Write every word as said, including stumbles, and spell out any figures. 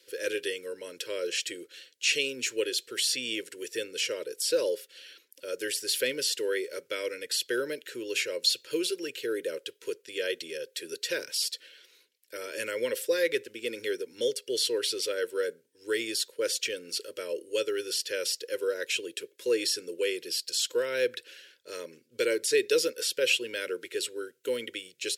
editing or montage to change what is perceived within the shot itself. Uh, there's this famous story about an experiment Kuleshov supposedly carried out to put the idea to the test. Uh, and I want to flag at the beginning here that multiple sources I have read raise questions about whether this test ever actually took place in the way it is described. Um, but I would say it doesn't especially matter because we're going to be just